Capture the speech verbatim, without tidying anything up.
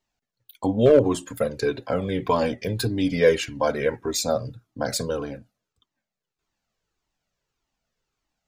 A war was prevented only by intermediation by the emperor's son, Maximilian.